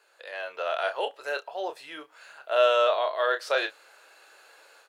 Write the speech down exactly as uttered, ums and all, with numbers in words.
And uh, I hope that all of you uh, are, are excited